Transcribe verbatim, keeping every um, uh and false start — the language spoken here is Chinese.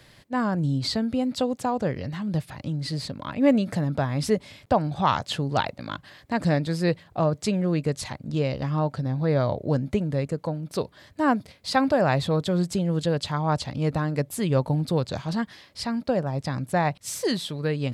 那你身边周遭的人他们的反应是什么啊？因为你可能本来是动画出来的嘛，那可能就是呃进入一个产业，然后可能会有稳定的一个工作，那相对来说就是进入这个插画产业当一个自由工作者，好像相对来讲在世俗的眼